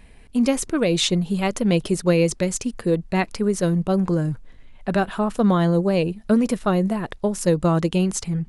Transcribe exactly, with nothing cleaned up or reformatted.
In desperation, he had to make his way as best he could back to his own bungalow, about half a mile away, only to find that also barred against him.